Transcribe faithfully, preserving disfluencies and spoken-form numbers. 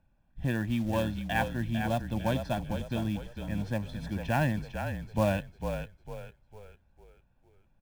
hitter he was he after was, he after left the White left Sox with Philly and the San Francisco Giants, Giants, but but but.